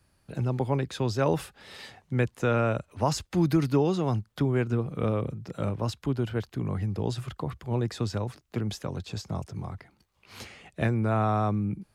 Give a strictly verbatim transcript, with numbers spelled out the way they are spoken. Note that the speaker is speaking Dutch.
En dan begon ik zo zelf met uh, waspoederdozen, want toen werd de, uh, de uh, waspoeder werd toen nog in dozen verkocht, begon ik zo zelf drumstelletjes na te maken. En uh,